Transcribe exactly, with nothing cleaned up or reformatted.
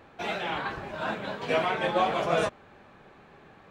Jangan dibawa pasal